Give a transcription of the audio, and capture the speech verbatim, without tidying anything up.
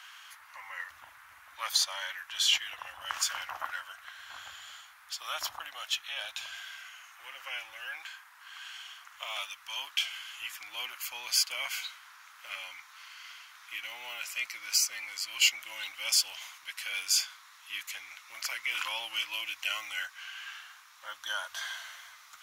on my left side or just shoot on my right side or whatever. So that's pretty much it. What have I learned? Uh, the boat, you can load it full of stuff. Um, you don't want to think of this thing as ocean-going vessel, because you can, once I get it all the way loaded down there, I've got